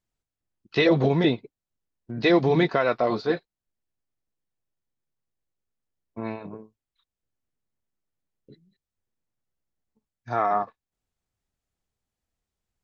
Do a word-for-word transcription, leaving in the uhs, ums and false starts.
देवभूमि। देवभूमि कहा जाता है उसे। हम्म। हाँ।